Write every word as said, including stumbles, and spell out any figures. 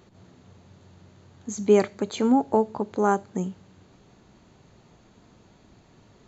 сбер почему okko платный